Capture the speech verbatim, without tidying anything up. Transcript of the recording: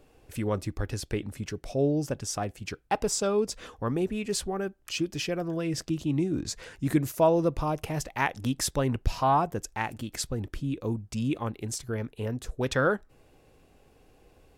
If you want to participate in future polls that decide future episodes, or maybe you just want to shoot the shit on the latest geeky news, you can follow the podcast at GeekSplainedPod. That's at GeekSplainedPod on Instagram and Twitter.